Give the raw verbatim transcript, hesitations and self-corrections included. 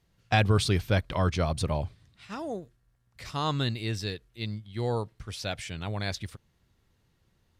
adversely affect our jobs at all. How common is it in your perception? I want to ask you for